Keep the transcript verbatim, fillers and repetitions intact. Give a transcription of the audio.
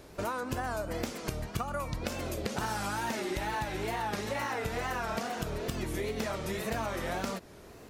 andare coro. Ah, yeah, yeah, yeah, yeah. I figli di Troia.